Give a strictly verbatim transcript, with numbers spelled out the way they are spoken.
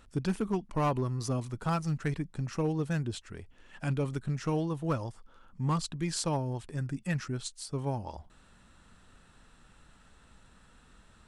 The difficult problems of the concentrated control of industry and of the control of wealth must be solved in the interests of all.